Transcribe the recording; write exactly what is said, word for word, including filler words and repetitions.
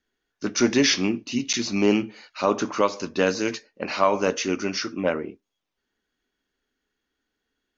The tradition teaches men how to cross the desert and how their children should marry.